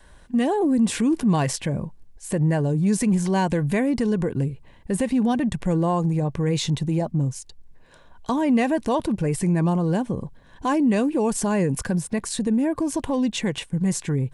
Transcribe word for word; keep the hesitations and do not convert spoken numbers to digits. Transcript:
"No, in truth, maestro," said Nello, using his lather very deliberately, as if he wanted to prolong the operation to the utmost. "I never thought of placing them on a level. I know your science comes next to the miracles of Holy Church for mystery,